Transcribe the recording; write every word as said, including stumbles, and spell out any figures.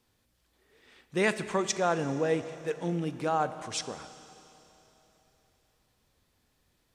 They have to approach God in a way that only God prescribes.